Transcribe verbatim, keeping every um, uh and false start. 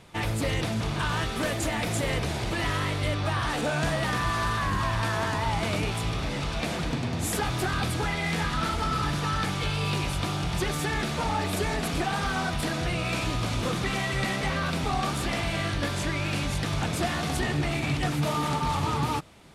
Unprotected, blinded by her light. Sometimes when I'm on my knees, distant voices come to me. Forbidden apples in the trees are tempting me to fall.